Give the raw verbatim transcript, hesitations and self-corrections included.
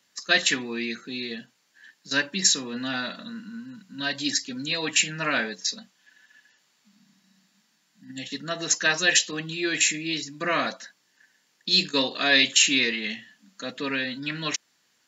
скачиваю их и записываю на, на диске. Мне очень нравится. Значит, надо сказать, что у нее еще есть брат Eagle Eye Cherry, который немножко